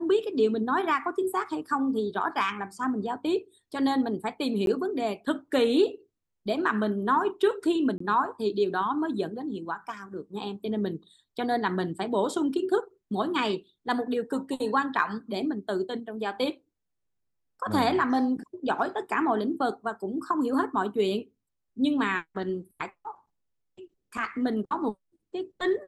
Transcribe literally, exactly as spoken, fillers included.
biết cái điều mình nói ra có chính xác hay không thì rõ ràng làm sao mình giao tiếp. Cho nên mình phải tìm hiểu vấn đề thật kỹ để mà mình nói trước khi mình nói, thì điều đó mới dẫn đến hiệu quả cao được nha em. Cho nên mình cho nên là mình phải bổ sung kiến thức mỗi ngày là một điều cực kỳ quan trọng để mình tự tin trong giao tiếp. Có ừ. thể là mình không giỏi tất cả mọi lĩnh vực và cũng không hiểu hết mọi chuyện, nhưng mà mình phải có mình có một cái tính